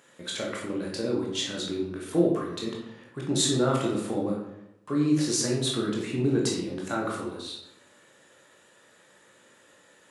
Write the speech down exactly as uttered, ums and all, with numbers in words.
Extract from a letter which has been before printed, written soon after the former, breathes the same spirit of humility and thankfulness.